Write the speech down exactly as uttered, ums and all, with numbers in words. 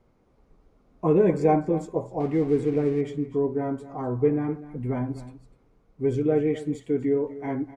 Other examples of audio visualization programs are Winamp Advanced, Visualization Studio, and